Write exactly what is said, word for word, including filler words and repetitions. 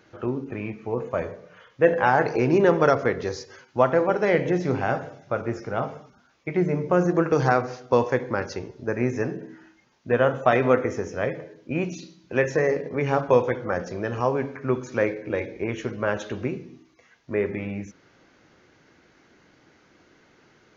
two, three, four, five. Then add any number of edges. Whatever the edges you have for this graph, it is impossible to have perfect matching. The reason, there are five vertices, right? Each, let's say we have perfect matching. Then how it looks like, like A should match to B? Maybe